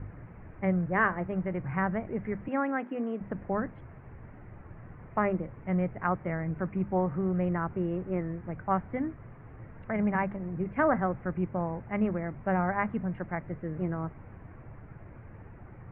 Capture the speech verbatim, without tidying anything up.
And yeah, I think that if having, if you're feeling like you need support, find it, and it's out there. And for people who may not be in like Austin, right? I mean, I can do telehealth for people anywhere, but our acupuncture practice is in Austin.